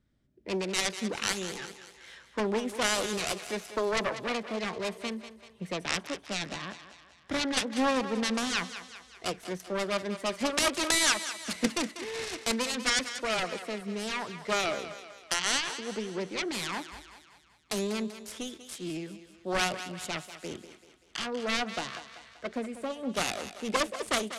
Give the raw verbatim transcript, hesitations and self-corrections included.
And then knows who I am. When we say, you know, Exodus four, but what if they don't listen? He says, I'll take care of that. But I'm not good with my mouth. Exodus four eleven says, who made your mouth? And then in verse twelve, it says, now go. I will be with your mouth and teach you what you shall speak. I love that because he's saying go. He doesn't say